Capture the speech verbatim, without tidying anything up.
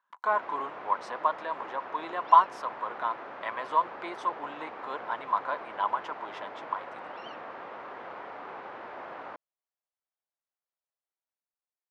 उपकार करून व्हॉट्सॲपांतल्या म्हज्या पयल्या पांच संपर्कांक ऍमेझॉन पेचो उल्लेख कर आनी म्हाका इनामाच्या पयशांची म्हायती दी.